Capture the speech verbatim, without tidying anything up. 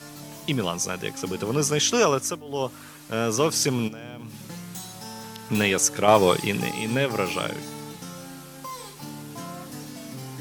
І Мілан знайде, як забити. Вони знайшли, але це було е, зовсім не, не яскраво і не, і не вражають.